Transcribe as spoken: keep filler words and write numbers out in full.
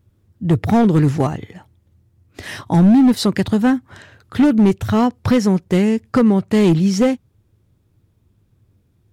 de prendre le voile. En mille neuf cent quatre-vingts, Claude Métras présentait, commentait et lisait